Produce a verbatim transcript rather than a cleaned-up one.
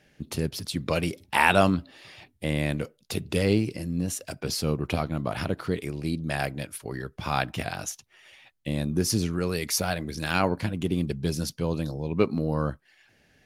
Tips. It's your buddy Adam, and today in this episode we're talking about how to create a lead magnet for your podcast. And this is really exciting because now we're kind of getting into business building a little bit more.